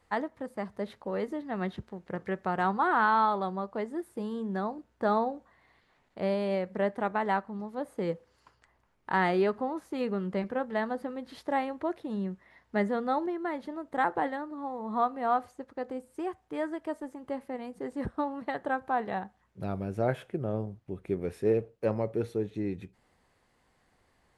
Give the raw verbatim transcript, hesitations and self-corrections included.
Olha para certas coisas, né? Mas tipo, para preparar uma aula, uma coisa assim, não tão é, para trabalhar como você. Aí eu consigo, não tem problema se eu me distrair um pouquinho. Mas eu não me imagino trabalhando no home office porque eu tenho certeza que essas interferências iam me atrapalhar. Ah, mas acho que não, porque você é uma pessoa de, de